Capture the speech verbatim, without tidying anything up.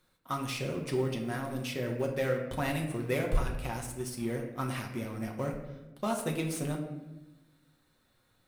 On the show, George and Madeline share what they're planning for their podcast this year on the Happy Hour Network. Plus, they give us an